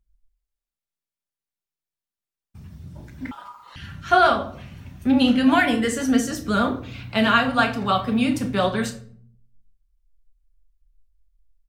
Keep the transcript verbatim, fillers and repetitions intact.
Hello, I mean, good morning. This is Missus Bloom, and I would like to welcome you to Builders